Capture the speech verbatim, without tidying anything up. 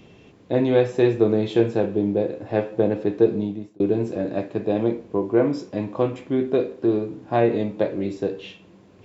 N U S says donations have been have benefited needy students and academic programmes and contributed to high impact research